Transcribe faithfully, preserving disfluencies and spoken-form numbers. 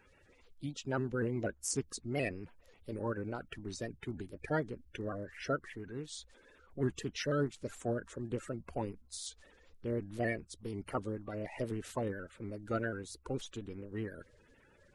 each numbering but six men, in order not to present too big a target to our sharpshooters, were to charge the fort from different points, their advance being covered by a heavy fire from the gunners posted in the rear.